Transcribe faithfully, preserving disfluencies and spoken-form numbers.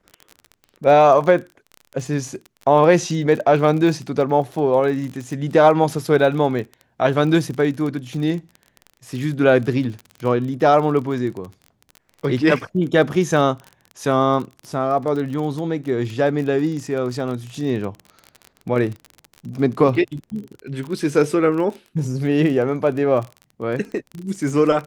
Bah, en fait, c'est, c'est- en vrai, s'ils mettent H vingt-deux, c'est totalement faux. En réalité, c'est littéralement Soso et l'allemand, mais H vingt-deux, c'est pas du tout autotuné, c'est juste de la drill. Genre, littéralement l'opposé, quoi. Et Ok. Capri, Capri c'est un, c'est un, c'est un rappeur de Lyonzon, mec, euh, jamais de la vie, c'est aussi un autotuné, genre. Bon, allez, ils te mettent Ok, quoi? du coup, du coup, c'est ça, Solam Blanc. Mais il y a même pas de débat. Ouais. Du coup, c'est Zola.